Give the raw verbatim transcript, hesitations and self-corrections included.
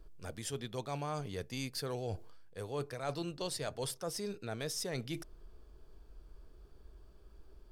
Να πεις ότι το έκαμα γιατί ξέρω εγώ. Εγώ κράτουν το σε απόσταση να μέσα σε αγγίξω.